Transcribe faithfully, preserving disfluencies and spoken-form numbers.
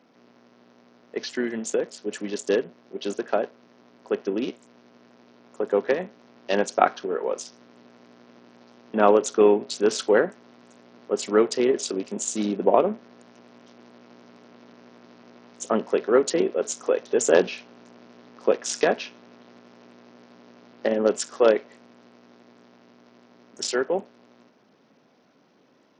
extrusion six, which we just did, which is the cut. Click delete, click OK, and it's back to where it was. Now let's go to this square. Let's rotate it so we can see the bottom. Let's unclick rotate. Let's click this edge. Click sketch. And let's click the circle.